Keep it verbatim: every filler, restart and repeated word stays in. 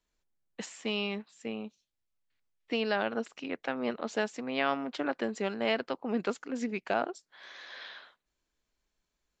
Sí, sí. Sí, la verdad es que yo también, o sea, sí me llama mucho la atención leer documentos clasificados,